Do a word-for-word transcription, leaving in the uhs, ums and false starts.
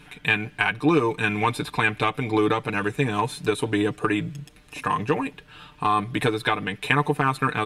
and add glue, and once it's clamped up and glued up and everything else, this will be a pretty strong joint um, because it's got a mechanical fastener